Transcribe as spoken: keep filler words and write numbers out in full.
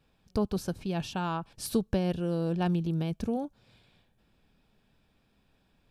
totul să fie așa super la milimetru.